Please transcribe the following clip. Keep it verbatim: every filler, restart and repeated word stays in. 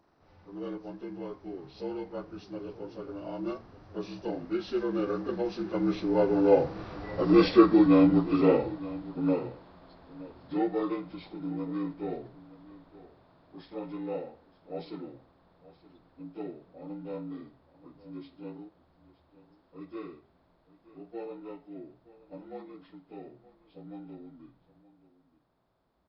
వందల పంతొమ్మిది వరకు సౌరవ్ ప్రాక్టీషనర్గా కొనసాగిన ఆమె ప్రస్తుతం బీసీలోని రెంటల్ హౌసింగ్ కమిషన్ విభాగంలో అడ్మినిస్ట్రేటివ్ న్యాయమూర్తిగా ఉన్నారు. జో బైడెన్ తీసుకున్న నిర్ణయంతో కృష్ణా జిల్లా వాసులు ఎంతో ఆనందాన్ని వ్యక్తం చేస్తున్నారు. అయితే రూపారంగాకు హనుమాన్ జంక్షన్తో సంబంధం ఉంది.